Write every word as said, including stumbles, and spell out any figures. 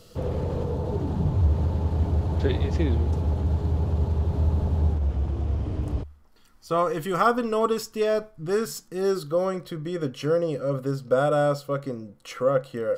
So if you haven't noticed yet, this is going to be the journey of this badass fucking truck here.